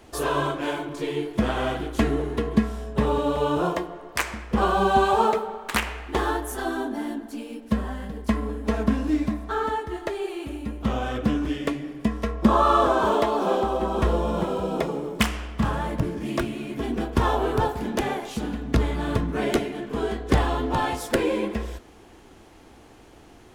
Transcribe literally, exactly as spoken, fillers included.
Some empty platitude. Oh, oh, not some empty platitude. I believe, I believe, I believe. Oh, I believe in the power of connection when I'm brave and put down my screen.